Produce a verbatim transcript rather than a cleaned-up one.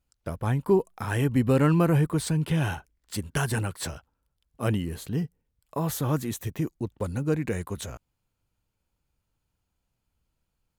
तपाईँको आय विवरणमा रहेको सङ्ख्या चिन्ताजनक छ, अनि यसले असहज स्थिति उत्पन्न गरिरहेको छ।